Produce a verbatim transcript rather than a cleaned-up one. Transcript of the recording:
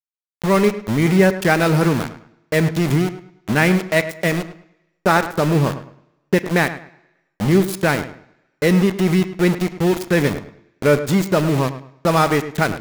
Electronic media च्यानलहरूमा MTV, nine XM, star समूह, सेटम्याक्स, news time, एनडीटीभी twenty four seven र जी समूह समावेश छन्।